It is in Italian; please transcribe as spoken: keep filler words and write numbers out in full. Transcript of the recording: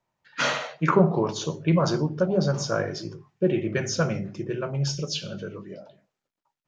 Il concorso rimase tuttavia senza esito per i ripensamenti dell'amministrazione ferroviaria.